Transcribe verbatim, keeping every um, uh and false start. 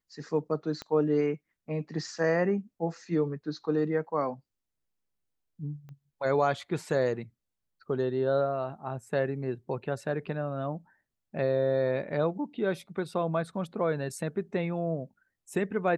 Se for para tu escolher entre série ou filme, tu escolheria qual? Hum, Eu acho que série. Escolheria a, a série mesmo, porque a série, querendo ou não, é, é algo que eu acho que o pessoal mais constrói, né? Sempre tem um, sempre vai